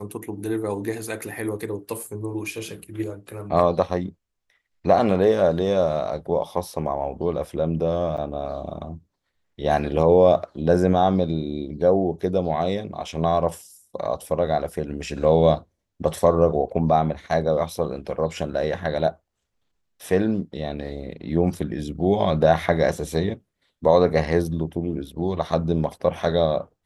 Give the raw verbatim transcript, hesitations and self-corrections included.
تطلب دليفري او جهز اكل حلوه كده وتطفي النور والشاشه الكبيره الكلام ده. اه ده حقيقي. لا انا ليا ليا اجواء خاصه مع موضوع الافلام ده. انا يعني اللي هو لازم اعمل جو كده معين عشان اعرف اتفرج على فيلم، مش اللي هو بتفرج واكون بعمل حاجه ويحصل انتربشن لاي حاجه، لا. فيلم يعني يوم في الاسبوع ده حاجه اساسيه، بقعد اجهز له طول الاسبوع لحد ما اختار حاجه